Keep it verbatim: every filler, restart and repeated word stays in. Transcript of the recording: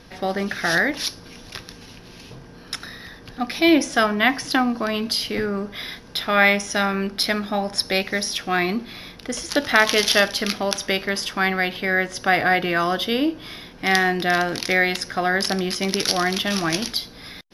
folding card. Okay, so next I'm going to tie some Tim Holtz Baker's Twine. This is the package of Tim Holtz Baker's Twine right here. It's by Ideology, and uh, various colors. I'm using the orange and white.